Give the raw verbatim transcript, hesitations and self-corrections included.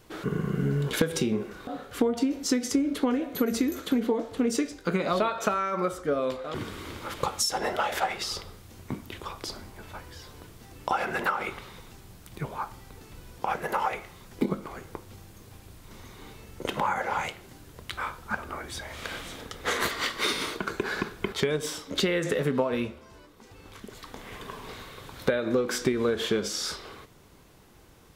fifteen. fourteen, sixteen, twenty, twenty-two, twenty-four, twenty-six. Okay, I'll... Shot time, let's go. I've got sun in my face. You've got sun in your face. I am the night. You're what? I'm the night. What night? Tomorrow night. Oh, I don't know what he's saying. Cheers. Cheers to everybody. That looks delicious.